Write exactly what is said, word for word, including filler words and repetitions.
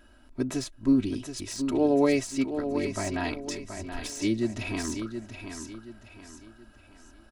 With this booty, With this he stole booty, away secretly, away by, secretly night, by night, proceeded to Hamburg.